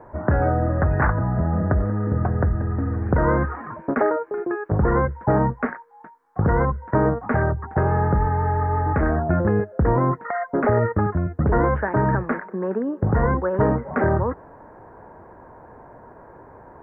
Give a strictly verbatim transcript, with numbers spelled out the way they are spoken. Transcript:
These tracks come with MIDI, waves,